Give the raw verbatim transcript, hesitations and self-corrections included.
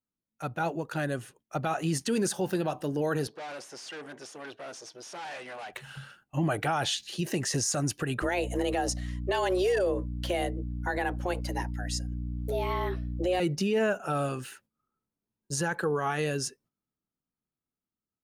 about what kind of, about, he's doing this whole thing about the Lord has brought us the servant, the Lord has brought us this Messiah. And you're like, oh my gosh, he thinks his son's pretty great. And then he goes, no, and you, kid, are going to point to that person. Yeah. The idea of Zechariah's